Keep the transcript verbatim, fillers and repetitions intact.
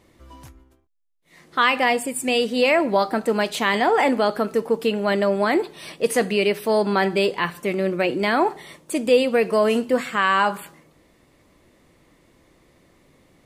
Hi guys, it's May here. Welcome to my channel and welcome to Cooking one oh one. It's a beautiful Monday afternoon right now. Today we're going to have